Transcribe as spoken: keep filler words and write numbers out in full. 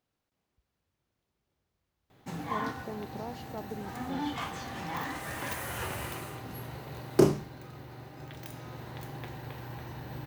короткометражка бритва.